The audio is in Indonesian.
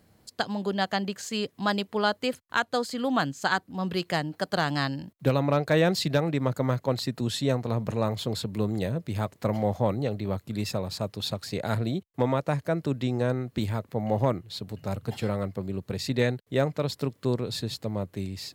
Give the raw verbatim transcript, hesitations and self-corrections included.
tak menggunakan diksi manipulatif atau siluman saat memberikan keterangan. Dalam rangkaian sidang di Mahkamah Konstitusi yang telah berlangsung sebelumnya, pihak termohon yang diwakili salah satu saksi ahli mematahkan tudingan pihak pemohon seputar kecurangan pemilu presiden yang terstruktur sistematis